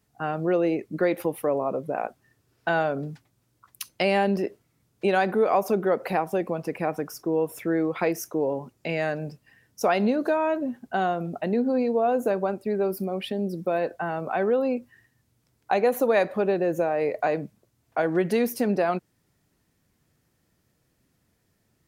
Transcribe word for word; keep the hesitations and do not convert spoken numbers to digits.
I'm really grateful for a lot of that. Um, and, you know, I grew also grew up Catholic, went to Catholic school through high school. And so I knew God, um, I knew who he was. I went through those motions, but um, I really, I guess the way I put it is I, I, I reduced him down